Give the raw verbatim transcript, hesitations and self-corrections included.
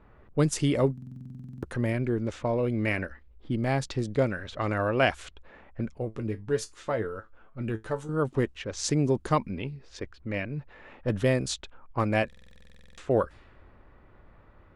Once he out the commander in the following manner. He massed his gunners on our left and opened a brisk fire, under cover of which a single company, six men, advanced on that fort.